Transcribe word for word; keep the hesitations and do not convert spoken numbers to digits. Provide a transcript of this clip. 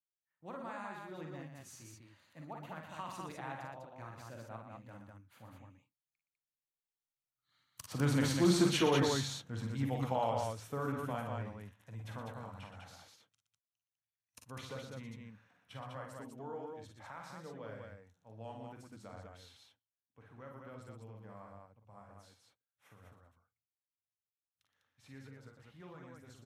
What are my eyes really meant to see? And what can I possibly add to all that God has said about me and done, done for me? So there's an exclusive choice, there's an evil cause, third and finally, an eternal contrast. Verse seventeen, John writes, the world is passing away along with its desires, but whoever does the will of God abides forever. You see, as, as appealing as this